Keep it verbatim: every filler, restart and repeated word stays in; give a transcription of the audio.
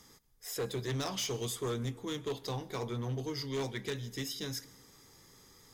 Cette démarche reçoit un écho important car de nombreux joueurs de qualité s'y inscrivent.